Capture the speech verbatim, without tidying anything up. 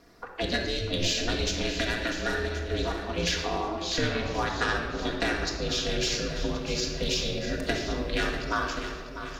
Egyetés megismételhet a felnőtt még akkor is, ha szőlőfajtán vagy termesztési és földkészítési technológiát mások.